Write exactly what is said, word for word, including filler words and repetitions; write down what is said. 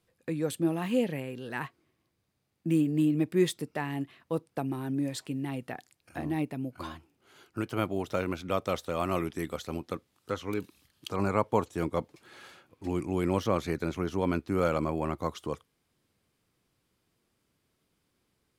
jos me ollaan hereillä, niin, niin me pystytään ottamaan myöskin näitä, no, näitä mukaan. No, nyt me puhutaan esimerkiksi datasta ja analytiikasta, mutta tässä oli tällainen raportti, jonka luin, luin osaa siitä, niin se oli Suomen työelämä vuonna kaksituhatta.